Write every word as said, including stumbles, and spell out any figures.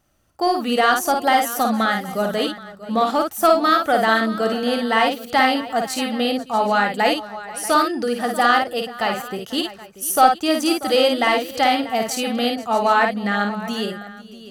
को विरासतलाई सम्मान गर्दै महोत्सवमा प्रदान गरिने लाइफटाइम अचिभमेन्ट अवार्डलाई सन् दुई हजार एक्काइसदेखि सत्यजित रे लाइफटाइम अचिभमेन्ट अवार्ड नाम दिए।